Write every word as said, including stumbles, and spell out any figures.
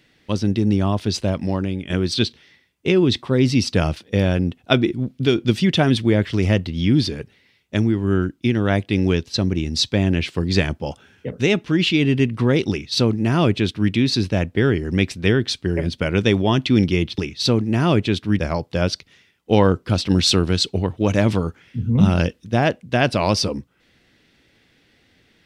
wasn't in the office that morning. It was just, it was crazy stuff. And I mean, the, the few times we actually had to use it and we were interacting with somebody in Spanish, for example, yep. they appreciated it greatly. So now it just reduces that barrier. It makes their experience yep. better. They want to engage. So now it just reads the help desk or customer service or whatever. Mm-hmm. Uh, that that's awesome.